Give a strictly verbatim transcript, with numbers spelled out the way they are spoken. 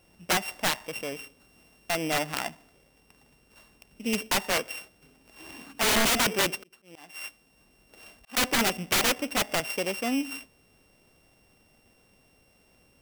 best practices, and know-how. These efforts are another bridge between us, helping us better protect our citizens